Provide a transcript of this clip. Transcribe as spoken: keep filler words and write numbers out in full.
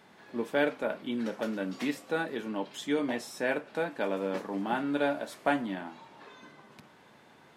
L'oferta independentista és una opció més certa que la de romandre a Espanya.